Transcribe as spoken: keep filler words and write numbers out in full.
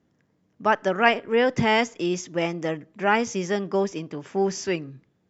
but the right real test is when the dry season goes into full swing